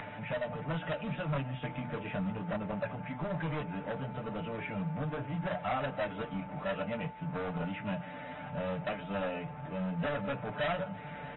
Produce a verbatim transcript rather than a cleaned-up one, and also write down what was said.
Siada Kozleszka i przez najbliższe kilkadziesiąt minut damy Wam taką pigułkę wiedzy o tym, co wydarzyło się w Bundeslidze, ale także i Pucharze Niemiec, bo graliśmy e, także D F B Pokal.